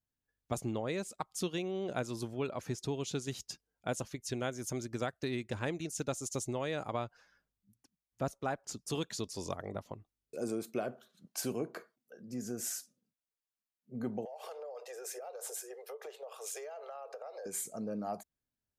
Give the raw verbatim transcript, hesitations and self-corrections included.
was Neues abzuringen, also sowohl auf historische Sicht als auch fiktional. Jetzt haben Sie gesagt, die Geheimdienste, das ist das Neue, aber was bleibt zurück sozusagen davon? Also es bleibt zurück dieses Gebrochene und dieses, ja, dass es eben wirklich noch sehr nah dran ist an der Nazi.